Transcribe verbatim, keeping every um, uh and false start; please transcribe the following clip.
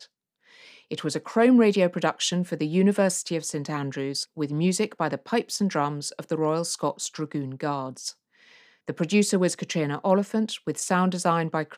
It was a Chrome radio production for the University of St Andrews, with music by the pipes and drums of the Royal Scots Dragoon Guards. The producer was Katrina Oliphant, with sound design by